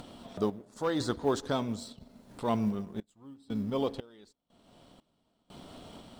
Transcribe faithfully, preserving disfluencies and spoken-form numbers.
The phrase, of course, comes from its roots in military.